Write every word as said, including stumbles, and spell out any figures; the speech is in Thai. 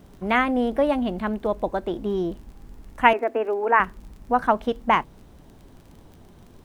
หน้านี้ก็ยังเห็นทำตัวปกติดีใครจะไปรู้ล่ะว่าเขาคิดแบบ